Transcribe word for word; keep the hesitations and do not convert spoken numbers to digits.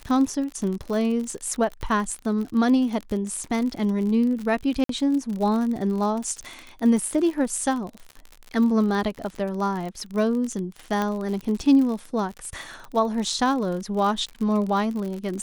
Concerts and plays swept past them, money had been spent and renewed, reputations won and lost, and the city herself, emblematic of their lives, rose and fell in a continual flux, while her shallows washed more widely against